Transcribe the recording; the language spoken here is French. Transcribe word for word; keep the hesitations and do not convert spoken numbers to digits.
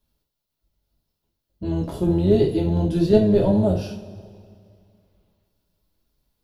Mon premier et mon deuxième mais en moche.